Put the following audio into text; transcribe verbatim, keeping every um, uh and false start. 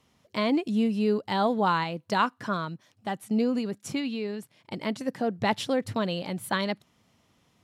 N U U L Y dot com. That's Nuuly with two U's, and enter the code Bachelor twenty and sign up.